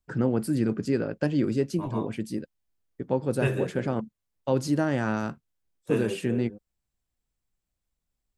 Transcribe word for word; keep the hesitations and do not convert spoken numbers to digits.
可能我自己都不记得，但是有一些镜头我是记得，就包括在火车上包鸡蛋呀，或者是那个